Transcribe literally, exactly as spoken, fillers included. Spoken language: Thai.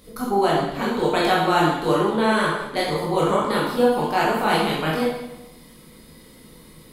ขบวนทั้งตั๋วประจำวันตั๋วล่วงหน้าและตั๋วขบวนรถนำเที่ยวของการรถไฟแห่งประเทศ